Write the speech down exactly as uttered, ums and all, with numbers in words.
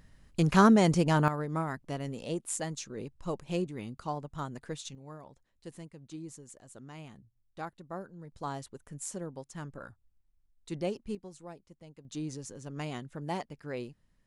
In commenting on our remark that in the eighth century, Pope Hadrian called upon the Christian world to think of Jesus as a man, Doctor Barton replies with considerable temper. To date people's right to think of Jesus as a man from that decree